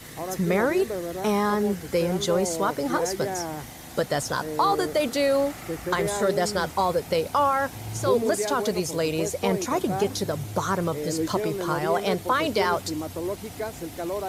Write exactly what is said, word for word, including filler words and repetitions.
It's married and they enjoy swapping husbands. But that's not all that they do. I'm sure that's not all that they are. So let's talk to these ladies and try to get to the bottom of this puppy pile and find out